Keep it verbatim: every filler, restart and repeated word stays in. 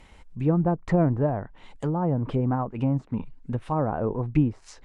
Beyond that turn there, a lion came out against me, the Pharaoh of beasts.